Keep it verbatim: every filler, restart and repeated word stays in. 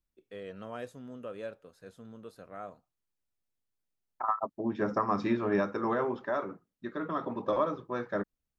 Eh, no es un mundo abierto, o sea, es un mundo cerrado. Ah, pucha, está macizo, ya te lo voy a buscar. Yo creo que en la computadora se puede descargar.